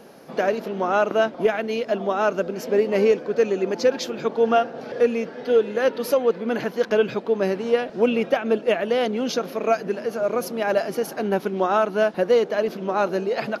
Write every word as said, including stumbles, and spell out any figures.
تعريف المعارضة يعني المعارضة بالنسبة لنا هي الكتل اللي ما تشاركش في الحكومة، اللي لا تصوت بمنح الثقة للحكومة هذه، واللي تعمل إعلان ينشر في الرائد الرسمي على أساس أنها في المعارضة. هذا تعريف المعارضة اللي احنا